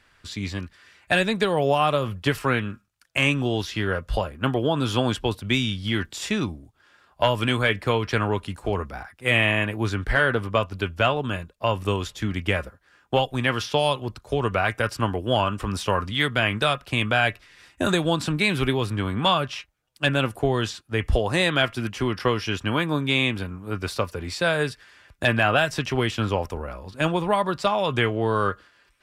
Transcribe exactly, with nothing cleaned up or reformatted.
season. And I think there are a lot of different angles here at play. Number one, this is only supposed to be year two of a new head coach and a rookie quarterback. And it was imperative about the development of those two together. Well, we never saw it with the quarterback. That's number one. From the start of the year, banged up, came back. You know, they won some games, but he wasn't doing much. And then, of course, they pull him after the two atrocious New England games and the stuff that he says. And now that situation is off the rails. And with Robert Saleh, there were